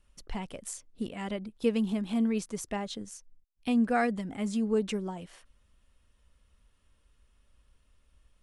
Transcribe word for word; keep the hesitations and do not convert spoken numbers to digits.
packets," he added, giving him Henry's dispatches, "and guard them as you would your life."